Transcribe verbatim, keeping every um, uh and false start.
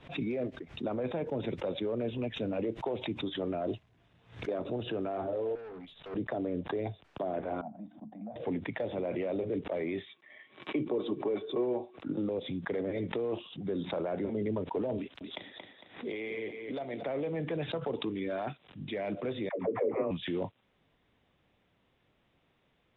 Siguiente, la mesa de concertación es un escenario constitucional que ha funcionado históricamente para discutir las políticas salariales del país y, por supuesto, los incrementos del salario mínimo en Colombia. Eh, lamentablemente, en esta oportunidad, ya el presidente anunció